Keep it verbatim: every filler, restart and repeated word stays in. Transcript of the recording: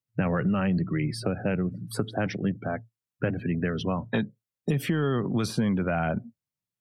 Now we're at nine degrees, so it had a substantial impact benefiting there as well. And if you're listening to that